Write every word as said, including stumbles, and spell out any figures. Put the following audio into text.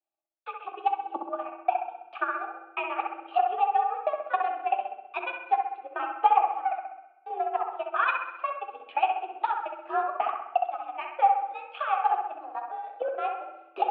I can be anywhere at any time, and I can tell you that over the sun already, and that's just to my better half. Not only am I technically trained in Gnostic combat, but I have access to the entire arsenal of the United States.